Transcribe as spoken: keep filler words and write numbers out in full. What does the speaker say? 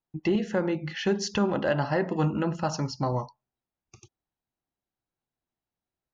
D-förmigen Geschützturm und einer halbrunden Umfassungsmauer.